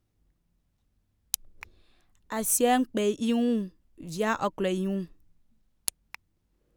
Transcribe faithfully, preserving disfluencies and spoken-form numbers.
Asian kpei iwuh via oklo iwuh.